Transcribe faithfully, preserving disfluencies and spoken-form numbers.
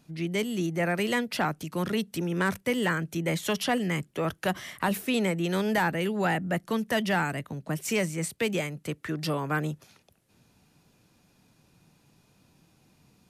del leader rilanciati con ritmi martellanti dai social network al fine di inondare il web e contagiare con qualsiasi espediente i più giovani.